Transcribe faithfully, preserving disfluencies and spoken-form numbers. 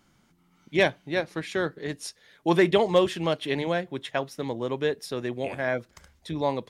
Yeah, yeah, for sure. It's well, they don't motion much anyway, which helps them a little bit, so they won't yeah. have too long of